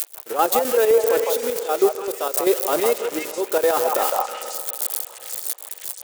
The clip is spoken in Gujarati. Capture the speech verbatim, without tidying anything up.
રાજેન્દ્રએ પશ્ચિમી ચાલુક્યો સાથે અનેક યુદ્ધો કર્યા હતા.